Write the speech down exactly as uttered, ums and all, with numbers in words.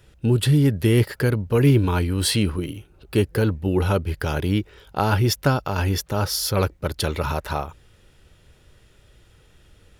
مجھے یہ دیکھ کر بڑی مایوسی ہوئی کہ کل بوڑھا بھکاری آہستہ آہستہ سڑک پر چل رہا تھا۔